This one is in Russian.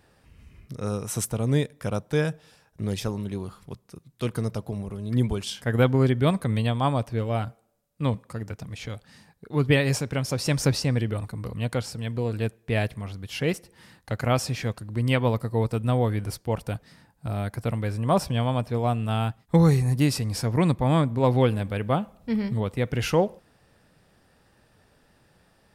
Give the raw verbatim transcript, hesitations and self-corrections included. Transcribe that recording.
э, со стороны карате начала нулевых. Вот только на таком уровне, не больше. Когда был ребенком, меня мама отвела, ну, когда там еще... Вот я, если прям совсем-совсем ребенком был, мне кажется, мне было лет пять, может быть, шесть, как раз еще как бы не было какого-то одного вида спорта, э, которым бы я занимался. Меня мама отвела на... Ой, надеюсь, я не совру, но, по-моему, это была вольная борьба. Mm-hmm. Вот, я пришел,